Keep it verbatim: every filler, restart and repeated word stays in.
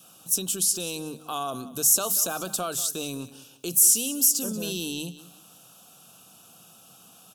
It's interesting, um, the self-sabotage thing, it seems to me